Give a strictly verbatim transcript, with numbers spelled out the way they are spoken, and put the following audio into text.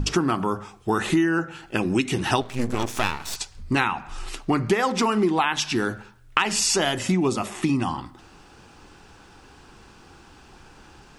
Just remember, we're here and we can help you go fast. Now, when Dale joined me last year, I said he was a phenom.